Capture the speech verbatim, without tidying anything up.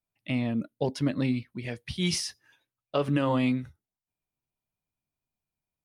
And ultimately, we have peace of knowing